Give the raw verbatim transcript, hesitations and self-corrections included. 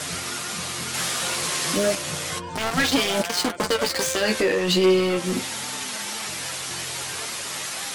Ouais. Alors moi j'ai une question pour toi parce que c'est vrai que j'ai